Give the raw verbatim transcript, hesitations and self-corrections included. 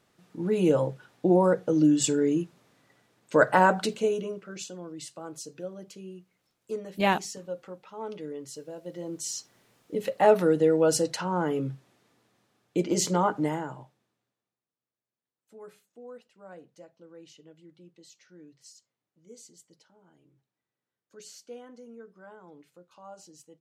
real or illusory, for abdicating personal responsibility in the yeah. face of a preponderance of evidence, if ever there was a time. It is not now. For forthright declaration of your deepest truths, this is the time. For standing your ground for causes that